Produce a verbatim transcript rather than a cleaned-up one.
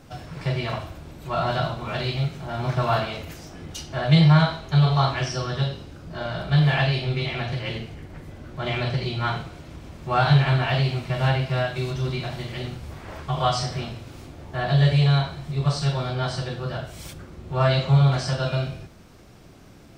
كثيرة وآلاؤه عليهم متوالية، منها أن الله عز وجل من عليهم بنعمة العلم ونعمة الإيمان، وأنعم عليهم كذلك بوجود أهل العلم الراسخين الذين يبصرون الناس بالهدى ويكونون سببا